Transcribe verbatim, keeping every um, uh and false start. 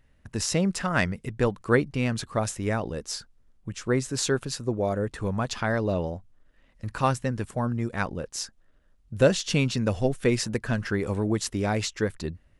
At the same time, it built great dams across the outlets, which raised the surface of the water to a much higher level and caused them to form new outlets, thus changing the whole face of the country over which the ice drifted.